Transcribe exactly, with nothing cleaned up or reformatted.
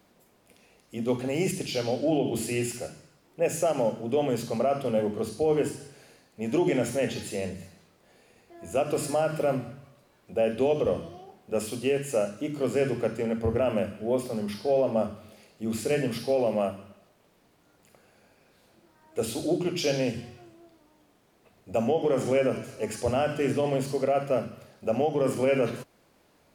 I dok ne ističemo ulogu Siska, ne samo u Domovinskom ratu, nego kroz povijest, ni drugi nas neće cijeniti. I zato smatram da je dobro da su djeca i kroz edukativne programe u osnovnim školama i u srednjim školama, da su uključeni, da mogu razgledati eksponate iz Domovinskog rata, da mogu razgledati